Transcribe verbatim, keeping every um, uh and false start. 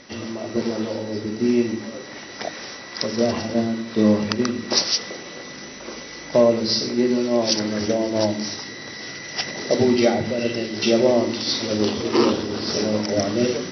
وظاهرا ظاهرين. قال سيدنا ومولانا أبو جعفر الجواد صلى الله عليه وسلم